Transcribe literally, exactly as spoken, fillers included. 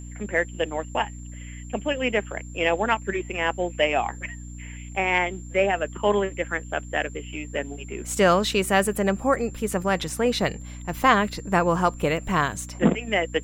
compared to the Northwest. Completely different. You know, we're not producing apples, they are. And they have a totally different subset of issues than we do. Still, she says it's an important piece of legislation, a fact that will help get it passed. The thing that the